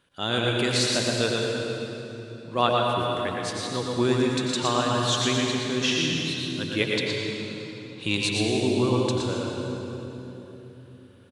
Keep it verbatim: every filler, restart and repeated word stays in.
I only guess that the rightful prince is not worthy to tie the strings of her shoes, and yet he is all the world to her.